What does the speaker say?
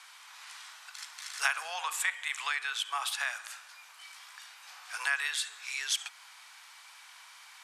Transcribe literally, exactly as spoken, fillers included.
that all effective leaders must have, and that is, he is